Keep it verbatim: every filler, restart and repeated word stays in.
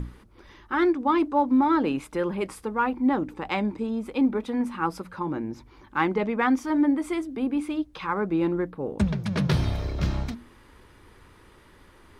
And why Bob Marley still hits the right note for M Ps in Britain's House of Commons. I'm Debbie Ransom and this is B B C Caribbean Report.